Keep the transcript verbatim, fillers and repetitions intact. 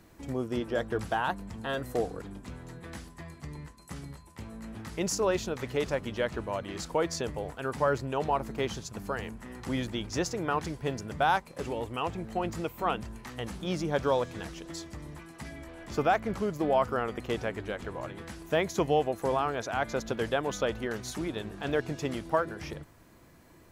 to move the ejector back and forward. Installation of the K-Tech ejector body is quite simple and requires no modifications to the frame. We use the existing mounting pins in the back as well as mounting points in the front and easy hydraulic connections. So that concludes the walk around of the K-Tech ejector body. Thanks to Volvo for allowing us access to their demo site here in Sweden and their continued partnership.